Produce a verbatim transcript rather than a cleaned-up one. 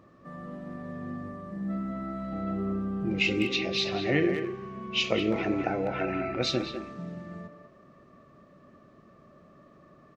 무심히 재산을 소유한다고 하는 것은